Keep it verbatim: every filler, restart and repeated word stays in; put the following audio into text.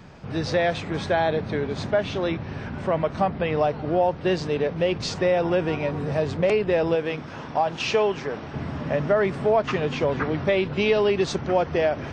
Disastrous attitude, especially from a company like Walt Disney that makes their living and has made their living on children, and very fortunate children. We pay dearly to support their